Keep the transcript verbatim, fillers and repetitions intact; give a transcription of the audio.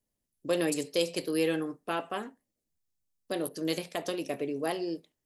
Bueno, y ustedes que tuvieron un papa, bueno, tú no eres católica, pero igual